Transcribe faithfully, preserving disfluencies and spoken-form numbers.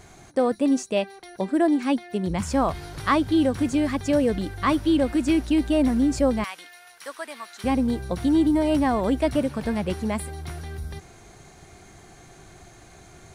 トを手にしてお風呂に入ってみましょう。 アイピーろくじゅうはち および アイピーろくじゅうきゅうケー の認証があり、どこでも気軽にお気に入りの映画を追いかけることができます。